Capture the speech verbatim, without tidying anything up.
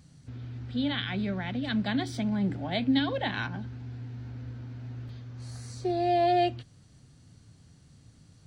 Peter, are you ready? I'm gonna sing Lingua Ignota. Sick.